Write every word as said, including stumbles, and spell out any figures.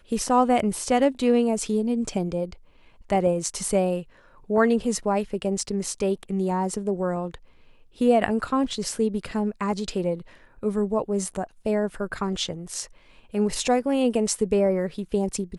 He saw that instead of doing as he had intended, that is to say, warning his wife against a mistake in the eyes of the world, he had unconsciously become agitated over what was the affair of her conscience, and was struggling against the barrier he fancied